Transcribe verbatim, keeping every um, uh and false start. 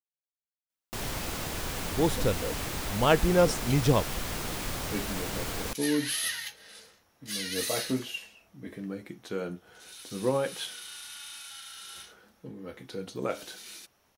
Poster Martinus Nijop. Forwards. And then go backwards. We can make it turn to the right. And we make it turn to the left.